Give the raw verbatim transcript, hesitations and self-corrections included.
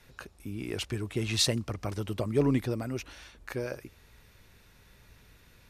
i espero que hi hagi seny per part de tothom. Jo l'únic que demano és que